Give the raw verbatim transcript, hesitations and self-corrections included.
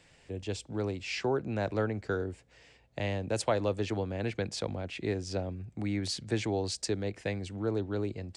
You know, just really shorten that learning curve. And that's why I love visual management so much, is um, we use visuals to make things really, really intense.